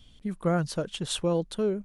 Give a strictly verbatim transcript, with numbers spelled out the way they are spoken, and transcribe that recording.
You've grown such a swell too.